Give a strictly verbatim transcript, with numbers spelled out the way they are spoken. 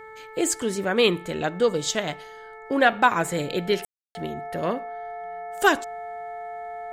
esclusivamente laddove c'è una base e del sentimento, faccio